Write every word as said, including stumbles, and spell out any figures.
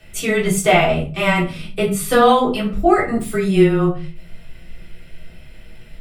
It's here to stay. And it's so important for you